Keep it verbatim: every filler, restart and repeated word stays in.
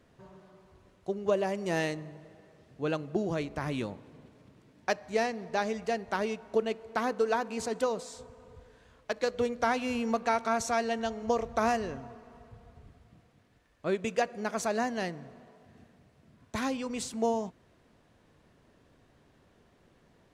Kung wala niyan, walang buhay tayo. At yan, dahil dyan, tayo'y konektado lagi sa Diyos. At katuwing tayo'y magkakasala ng mortal, o bigat na kasalanan, tayo mismo